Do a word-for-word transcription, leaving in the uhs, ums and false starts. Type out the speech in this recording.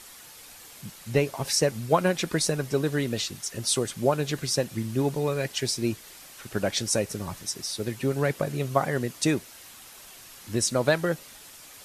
They offset one hundred percent of delivery emissions and source one hundred percent renewable electricity for production sites and offices. So they're doing right by the environment too. This November,